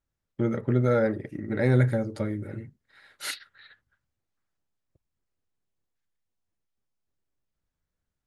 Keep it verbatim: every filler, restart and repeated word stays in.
كل ده كل ده يعني من أين لك هذا طيب يعني؟